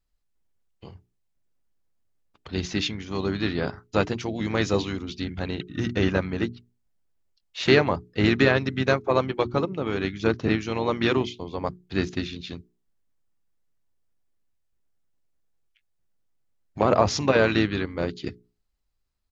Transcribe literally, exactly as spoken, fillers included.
PlayStation güzel olabilir ya. Zaten çok uyumayız, az uyuruz diyeyim. Hani e- eğlenmelik. Şey ama Airbnb'den falan bir bakalım da böyle güzel televizyon olan bir yer olsun o zaman PlayStation için. Var aslında, ayarlayabilirim belki.